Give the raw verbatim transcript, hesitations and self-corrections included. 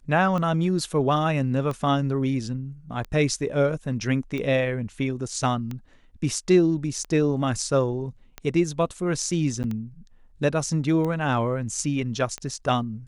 Now when I muse for why and never find the reason, I pace the earth and drink the air and feel the sun. Be still, be still, my soul, it is but for a season. Let us endure an hour and see injustice done.